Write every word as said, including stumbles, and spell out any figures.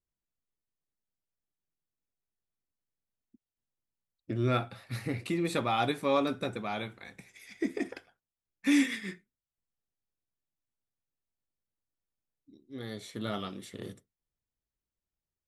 لا. اكيد مش هبقى عارفها ولا انت هتبقى عارفها يعني. ماشي، لا لا مش هي دي.